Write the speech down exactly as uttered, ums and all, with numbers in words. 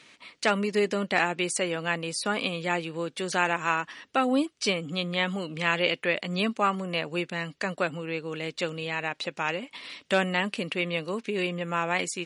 ကျောက်မီးသွေးသုံးဓာတ်အားပေးစက်ရုံကနေစွမ်းအင်ရယူဖို့ကြိုးစားတာဟာပတ်ဝန်းကျင်ညစ်ညမ်းမှုများတဲ့အတွက်အငြင်းပွားမှုနဲ့ဝေဖန်ကန့်ကွက်မှုတွေကိုလည်းကြုံနေရတာဖြစ်ပါတယ်။ဒေါ်နန်းခင်ထွေးမြင့်ကို ဗီအိုအေ မြန်မာပိုင်းအစီ